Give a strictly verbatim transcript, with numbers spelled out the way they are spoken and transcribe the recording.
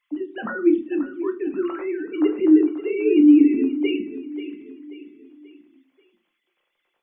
The summary report of the rare independence day in the United States.